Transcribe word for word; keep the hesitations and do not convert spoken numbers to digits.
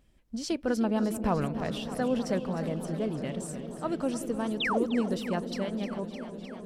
Dzisiaj porozmawiamy z Paulą Pesz, założycielką agencji The Leaders, o wykorzystywaniu trudnych doświadczeń jako